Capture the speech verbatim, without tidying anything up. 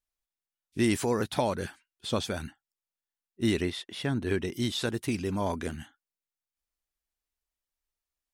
Vi får ta det, sa Sven. Iris kände hur det isade till i magen.